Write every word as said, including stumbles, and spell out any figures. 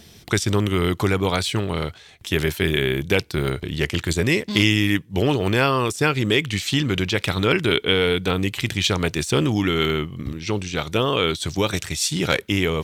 précédente collaboration euh, qui avait fait date euh, il y a quelques années. Mmh. Et bon, on est un, c'est un remake du film de Jack Arnold, euh, d'un écrit de Richard Matheson, où le Jean Dujardin euh, se voit rétrécir et euh,